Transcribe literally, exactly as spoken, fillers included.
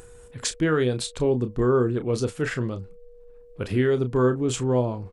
Experience told the bird it was a fisherman, but here the bird was wrong.